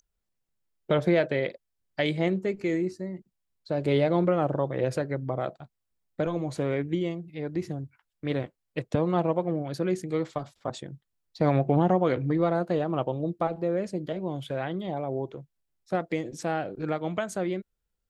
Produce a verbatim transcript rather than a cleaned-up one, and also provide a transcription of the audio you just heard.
Pero fíjate, hay gente que dice, o sea, que ella compra la ropa, ya sea que es barata, pero como se ve bien, ellos dicen, mire, esta es una ropa como, eso le dicen que es fast fashion. O sea, como con una ropa que es muy barata, ya me la pongo un par de veces ya y cuando se daña ya la boto. O sea, piensa, la compran sabiendo.